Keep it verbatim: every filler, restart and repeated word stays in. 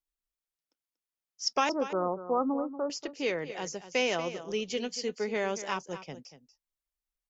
Spider-Girl formally first appeared as a failed Legion of Super-Heroes applicant.